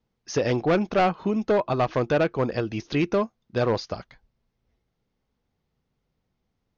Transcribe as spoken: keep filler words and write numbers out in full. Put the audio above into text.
Se encuentra junto a la frontera con el distrito de Rostock.